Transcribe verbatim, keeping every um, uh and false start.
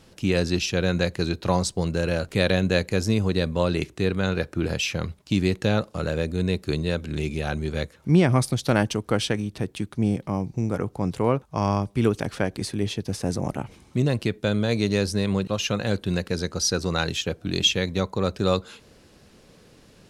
kijelzéssel rendelkező transzponderrel kell rendelkezni, hogy ebbe a légtérben repülhessen. Kivétel a levegőnél könnyebb légijárművek. Milyen hasznos tanácsokkal segíthetjük mi a Hungarocontrol a pilóták felkészülését a szezonra? Mindenképpen megjegyezném, hogy lassan eltűnnek ezek a szezonális repülések, gyakorlatilag